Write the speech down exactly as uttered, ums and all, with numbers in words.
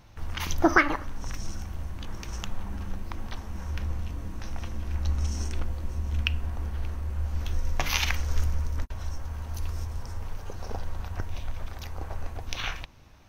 给我画掉。